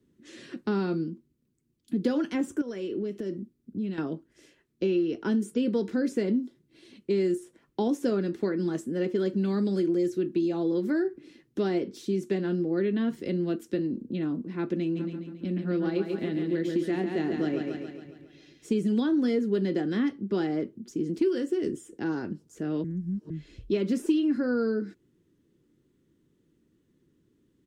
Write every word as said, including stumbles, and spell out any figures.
Um, don't escalate with a, you know, a unstable person is also an important lesson that I feel like normally Liz would be all over, but she's been unmoored enough in what's been, you know, happening in, in her life and where she's at that, like, season one Liz wouldn't have done that, but season two Liz is. Um, so, yeah, just seeing her